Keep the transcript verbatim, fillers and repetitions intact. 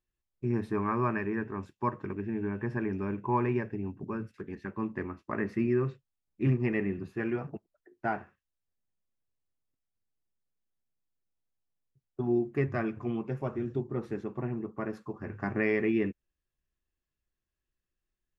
y gestión aduanera y de transporte, lo que significa que saliendo del cole ya tenía un poco de experiencia con temas parecidos y la ingeniería industrial lo iba a complementar. ¿Tú qué tal? ¿Cómo te fue a ti en tu proceso, por ejemplo, para escoger carrera y el...